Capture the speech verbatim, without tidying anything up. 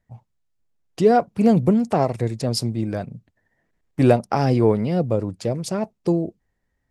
Dia bilang bentar dari jam sembilan. Bilang ayonya baru jam satu.